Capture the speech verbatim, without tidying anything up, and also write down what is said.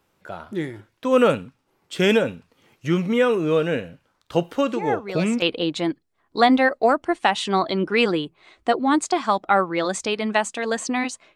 예. 또는 죄는 윤미향 의원을 덮어두고 You're a real 공... estate agent, lender, or professional in Greeley that wants to help our real estate investor listeners